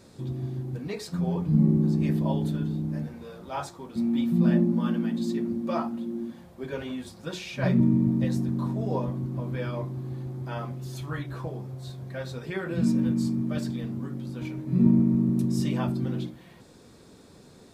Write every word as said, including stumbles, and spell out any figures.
The next chord is F altered, and then the last chord is B flat minor major seven. But we're going to use this shape as the core of our um, three chords. Okay, so here it is, and it's basically in root position, C half diminished.